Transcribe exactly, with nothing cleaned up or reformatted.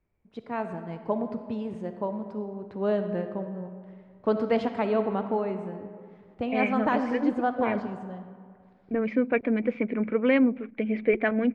de casa, né? Como tu pisa, como tu, tu anda, como, quando tu deixa cair alguma coisa. Tem é, as vantagens e desvantagens, né? Não, isso no apartamento é sempre um problema, porque tem que respeitar muito